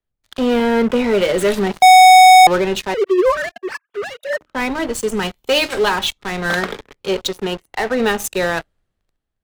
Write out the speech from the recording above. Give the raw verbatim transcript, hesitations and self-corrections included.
And there it is. There's my we're going to try primer. This is my favorite lash primer. It just makes every mascara